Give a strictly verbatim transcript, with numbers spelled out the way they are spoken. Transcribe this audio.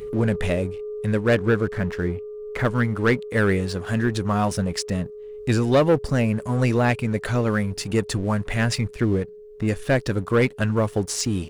Winnipeg, in the Red River Country, covering great areas of hundreds of miles in extent, is a level plain only lacking the coloring to give to one passing through it the effect of a great unruffled sea.